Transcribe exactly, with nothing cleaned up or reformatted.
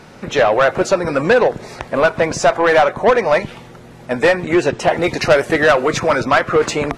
gel, where I put something in the middle and let things separate out accordingly, and then use a technique to try to figure out which one is my protein